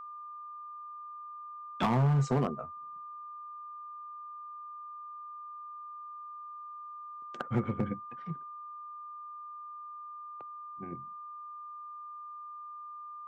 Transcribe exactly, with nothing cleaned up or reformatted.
ああ、そうなんだ。うん。